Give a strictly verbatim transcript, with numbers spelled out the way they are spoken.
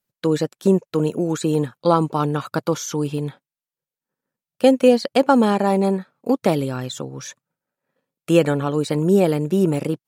tuiset kinttuni uusiin lampaannahkatossuihin. Kenties epämääräinen uteliaisuus, tiedonhaluisen mielen viime